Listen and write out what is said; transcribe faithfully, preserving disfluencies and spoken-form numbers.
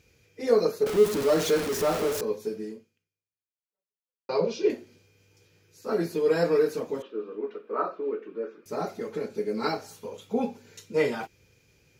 I onda se pusti dvadeset četiri sata se odsedi. Završi. Stavi se u rerno, recimo ako ćete za ručak pratu, uveč u deset sati, okrenete ga na stosku. Ne ja.